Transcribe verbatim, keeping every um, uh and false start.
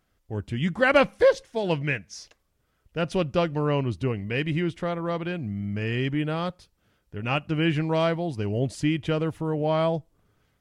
or two. You grab a fistful of mints. That's what Doug Marrone was doing. Maybe he was trying to rub it in. Maybe not. They're not division rivals. They won't see each other for a while.